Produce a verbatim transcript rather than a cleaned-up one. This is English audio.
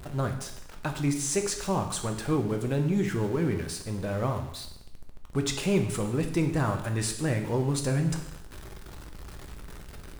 At night, at least six clerks went home with an unusual weariness in their arms, which came from lifting down and displaying almost their entire